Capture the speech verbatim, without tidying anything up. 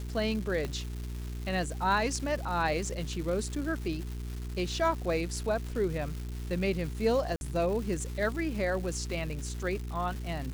playing bridge. And as eyes met eyes and she rose to her feet, a shockwave swept through him that made him feel as though his every hair was standing straight on end.